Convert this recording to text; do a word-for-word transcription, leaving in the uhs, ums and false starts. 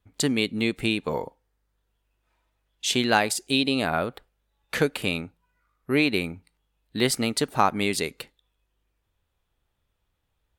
to meet new people. She likes eating out, cooking, reading, listening to pop music.